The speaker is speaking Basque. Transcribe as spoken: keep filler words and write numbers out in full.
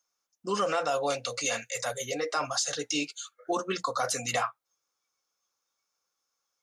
Lur ona dagoen tokian eta gehienetan baserritik hurbil kokatzen dira.